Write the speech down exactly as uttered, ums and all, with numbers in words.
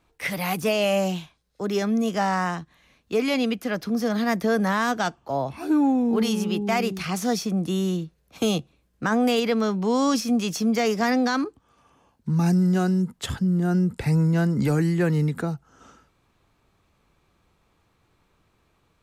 그러제 우리 엄니가 열 년이 밑으로 동생을 하나 더 낳아갖고 아유. 우리 집이 딸이 다섯인디 막내 이름은 무엇인지 짐작이 가는감? 만년, 천년, 백년, 열년이니까